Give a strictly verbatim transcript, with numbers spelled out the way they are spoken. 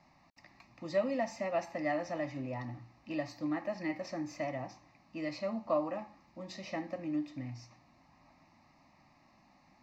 Poseu-hi les cebes tallades a la juliana i les tomates netes senceres i deixeu-ho coure uns seixanta minuts més.